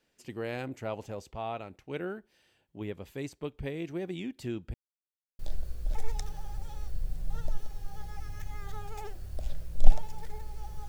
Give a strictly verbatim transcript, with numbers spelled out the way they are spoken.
Instagram, Travel Tales Pod on Twitter. We have a Facebook page. We have a YouTube page.